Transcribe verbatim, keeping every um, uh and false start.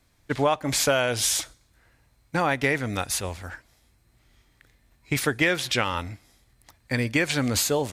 Bishop Welcome says, no, I gave him that silver. He forgives John, and he gives him the silver.